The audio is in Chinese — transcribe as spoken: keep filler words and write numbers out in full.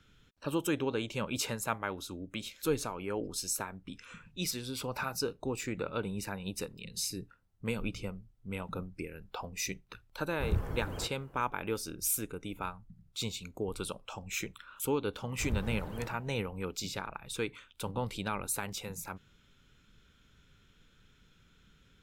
他说最多的一天有一千三百五十五笔，最少也有五十三笔，意思就是说他这过去的二零一三年一整年是没有一天没有跟别人通讯的。他在两千八百六十四个地方进行过这种通讯，所有的通讯的内容因为他内容有记下来，所以总共提到了三千三百